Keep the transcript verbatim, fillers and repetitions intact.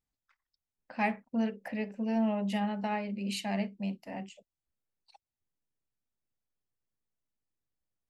Kalp kırıklığın olacağına dair bir işaret miydi acaba?